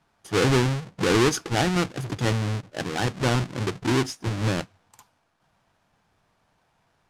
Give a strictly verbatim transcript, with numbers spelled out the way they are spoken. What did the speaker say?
Further, there is climate of the canyon and light down on the Blueston map.